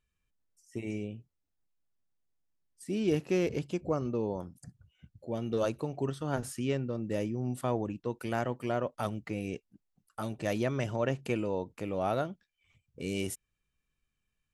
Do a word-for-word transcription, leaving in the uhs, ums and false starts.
Sí, sí, es que, es que cuando, cuando hay concursos así en donde hay un favorito claro, claro, aunque, aunque haya mejores que lo, que lo hagan,